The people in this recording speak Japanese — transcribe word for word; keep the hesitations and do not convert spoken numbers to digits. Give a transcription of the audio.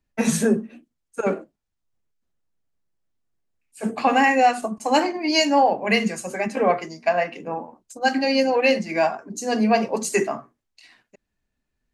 すそう、そう、この間、その隣の家のオレンジをさすがに取るわけにいかないけど、隣の家のオレンジがうちの庭に落ちてたの。